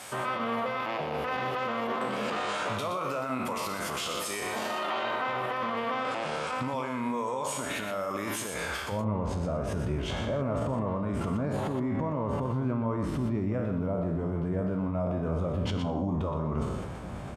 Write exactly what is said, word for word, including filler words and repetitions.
Dobar dan, poštovani slušalci. Molim osmeh na lice. Ponovo se zavisa diže. Evo nas ponovo na istom mestu i ponovo vas pozdravljamo iz studije jedan Radio Beograda jedan u nadi da vas zatičemo u dobrom razvoju.